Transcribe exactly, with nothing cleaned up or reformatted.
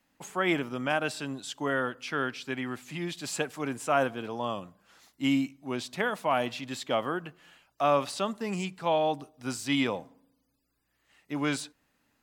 afraid of the Madison Square Church that he refused to set foot inside of it alone. He was terrified, she discovered, of something he called the zeal. It was